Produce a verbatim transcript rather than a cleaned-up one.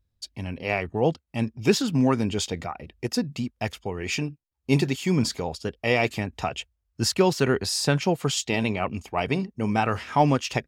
in an A I world. And this is more than just a guide. It's a deep exploration into the human skills that A I can't touch, the skills that are essential for standing out and thriving, no matter how much technology